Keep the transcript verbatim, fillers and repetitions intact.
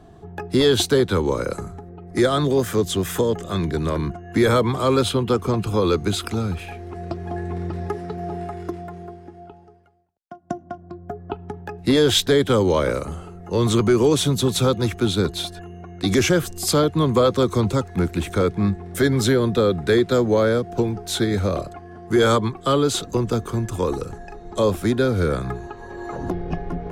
Hier ist DataWire. Ihr Anruf wird sofort angenommen. Wir haben alles unter Kontrolle. Bis gleich. Hier ist DataWire. Unsere Büros sind zurzeit nicht besetzt. Die Geschäftszeiten und weitere Kontaktmöglichkeiten finden Sie unter datawire punkt c h. Wir haben alles unter Kontrolle. Auf Wiederhören.